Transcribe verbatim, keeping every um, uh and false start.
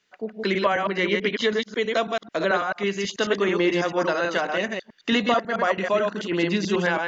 clip art में जाइए, pictures पे, तब अगर आपके सिस्टम में कोई इमेज है वो डालना चाहते हैं, क्लिप आर्ट में बाय डिफॉल्ट कुछ इमेजेस जो है